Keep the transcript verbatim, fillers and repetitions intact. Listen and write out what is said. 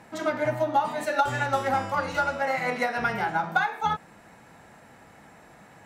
To my beautiful mom, peace and love and I love your heart. Y yo los veré el día de mañana. Bye, fam.